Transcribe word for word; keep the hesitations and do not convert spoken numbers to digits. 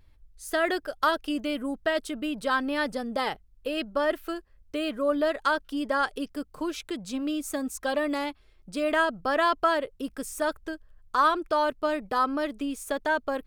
सड़क हाकी दे रूपै च बी जानेआ जंदा ऐ, एह् बर्फ ते रोलर हाकी दा इक खुश्क जिमीं संस्करण ऐ जेह्‌ड़ा ब'रा भर इक सख्त, आमतौर पर डामर दी सतह पर